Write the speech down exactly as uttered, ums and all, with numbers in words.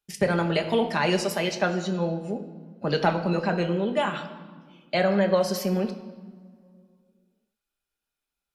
esperando a mulher colocar, e eu só saía de casa de novo quando eu tava com meu cabelo no lugar. Era um negócio assim muito